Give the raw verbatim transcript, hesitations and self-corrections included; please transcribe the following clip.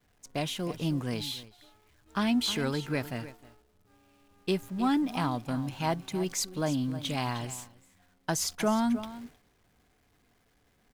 Special English. I'm Shirley Griffith. If one album had to explain jazz, a strong